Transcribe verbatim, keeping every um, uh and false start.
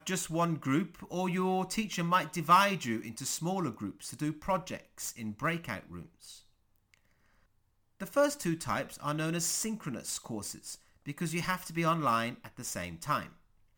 just one group, or your teacher might divide you into smaller groups to do projects in breakout rooms. The first two types are known as synchronous courses because you have to be online at the same time.